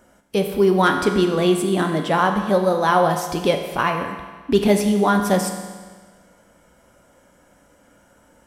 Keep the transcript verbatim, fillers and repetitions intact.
If we want to be lazy on the job, he'll allow us to get fired because he wants us